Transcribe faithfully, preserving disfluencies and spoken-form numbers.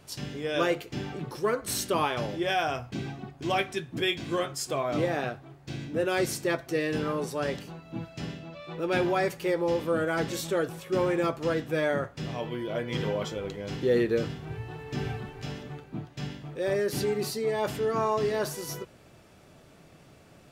Yeah. Like, grunt style. Yeah. You liked it big grunt style. Yeah. Then I stepped in and I was like... Then my wife came over and I just started throwing up right there. Oh, we, I need to watch that again. Yeah, you do. Yeah, yeah, C D C after all. Yes, this is the...